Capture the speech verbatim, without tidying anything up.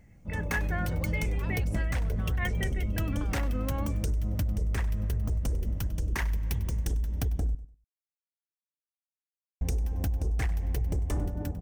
Kapatan seni bekler, her sepet dolu dolu ol.